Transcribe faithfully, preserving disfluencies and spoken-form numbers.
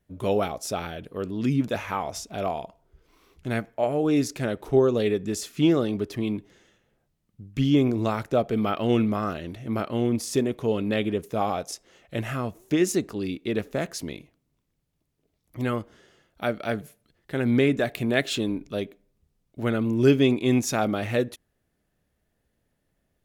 go outside or leave the house at all. And I've always kind of correlated this feeling between being locked up in my own mind, in my own cynical and negative thoughts, and how physically it affects me. You know, I've I've kind of made that connection, like when I'm living inside my head.